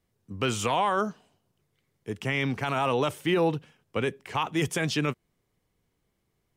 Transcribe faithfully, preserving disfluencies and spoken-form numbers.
bizarre. It came kind of out of left field, but it caught the attention of